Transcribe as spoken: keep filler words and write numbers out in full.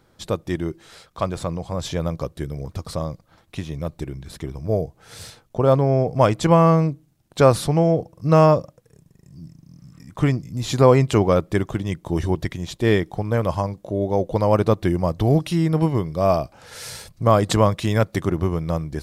慕っている患者さんのお話やなんかっていうのもたくさん記事になってるんですけれども、これあの、まあ、一番じゃあそのなクリ西澤院長がやっているクリニックを標的にしてこんなような犯行が行われたという、まあ、動機の部分が、まあ、一番気になってくる部分なんで